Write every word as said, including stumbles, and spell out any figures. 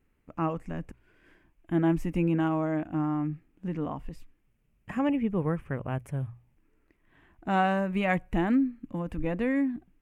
outlet. And I'm sitting in our um, little office. How many people work for Lazzo? Uh, we are ten altogether.